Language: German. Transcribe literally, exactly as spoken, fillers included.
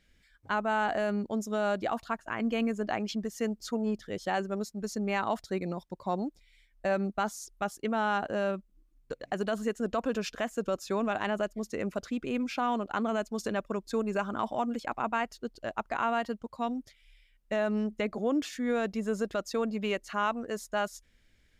Aber ähm, unsere die Auftragseingänge sind eigentlich ein bisschen zu niedrig. Ja? Also wir müssen ein bisschen mehr Aufträge noch bekommen, ähm, was, was immer... Äh, Also das ist jetzt eine doppelte Stresssituation, weil einerseits musst du im Vertrieb eben schauen und andererseits musst du in der Produktion die Sachen auch ordentlich abarbeitet, äh, abgearbeitet bekommen. Ähm, der Grund für diese Situation, die wir jetzt haben, ist, dass